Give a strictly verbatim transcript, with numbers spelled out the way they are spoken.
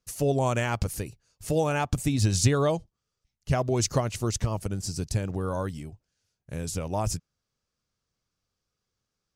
full-on apathy. Full-on apathy is a zero. Cowboys crunch first confidence is a ten. Where are you? As uh, lots of